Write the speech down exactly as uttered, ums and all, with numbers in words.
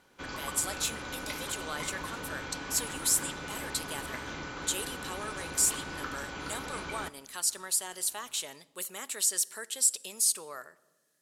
Beds let you individualize your comfort, so you sleep better together. J D Power ranks Sleep Number number one in customer satisfaction with mattresses purchased in-store.